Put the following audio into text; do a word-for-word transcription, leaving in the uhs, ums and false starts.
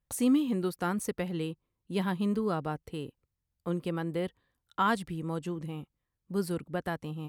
تقسیم ہندوستان سے پہلے یہاں ہندو آباد تھے ان کے مندر آج بھی موجود ہیں بزرگ بتاتے ہیں ۔